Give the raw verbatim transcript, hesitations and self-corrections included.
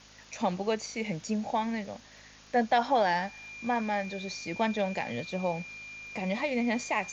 喘不过气，很惊慌那种。但到后来慢慢就是习惯这种感觉之后，感觉它有点像下